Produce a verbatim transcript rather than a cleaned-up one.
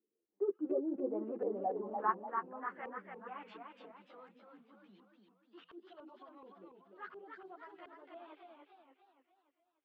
Tutti gli amici del libro della giungla hanno una fermata dieci episodi di